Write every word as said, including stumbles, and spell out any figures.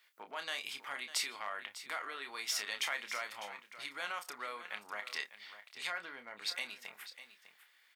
But one night he partied too hard, got really wasted, and tried to drive home. He ran off the road and wrecked it. He hardly remembers anything.